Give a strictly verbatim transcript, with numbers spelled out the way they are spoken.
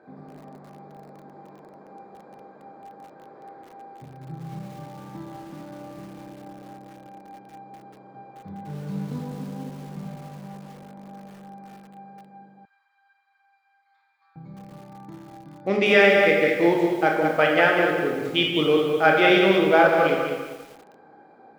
Un día en que Jesús, acompañado de sus discípulos, había ido a un lugar solitario.